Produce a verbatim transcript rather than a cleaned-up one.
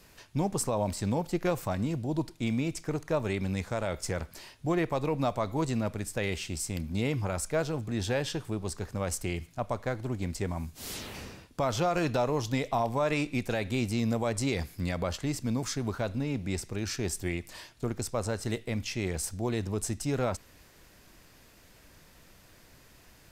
Но, по словам синоптиков, они будут иметь кратковременный характер. Более подробно о погоде на предстоящие семь дней расскажем в ближайших выпусках новостей. А пока к другим темам. Пожары, дорожные аварии и трагедии на воде. Не обошлись минувшие выходные без происшествий. Только спасатели эм че эс более двадцати раз